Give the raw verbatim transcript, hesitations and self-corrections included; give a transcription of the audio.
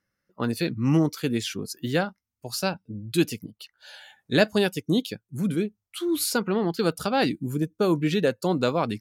en effet, montrer des choses. Il y a pour ça deux techniques. La première technique, vous devez tout simplement montrer votre travail. Vous n'êtes pas obligé d'attendre d'avoir des